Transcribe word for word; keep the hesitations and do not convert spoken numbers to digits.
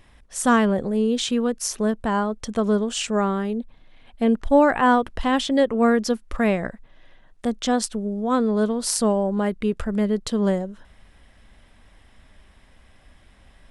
Silently she would slip out to the little shrine and pour out passionate words of prayer that just one little soul might be permitted to live.